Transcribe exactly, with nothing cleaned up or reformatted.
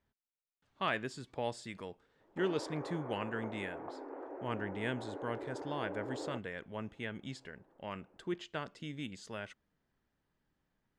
Hi, this is Paul Siegel. You're listening to Wandering D Ms. Wandering D Ms is broadcast live every Sunday at one p.m. Eastern on twitch dot t v slash